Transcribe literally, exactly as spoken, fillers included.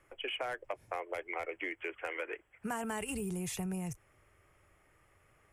aztán meg már a gyűjtő szenvedély. Már-már irigylésre mélt.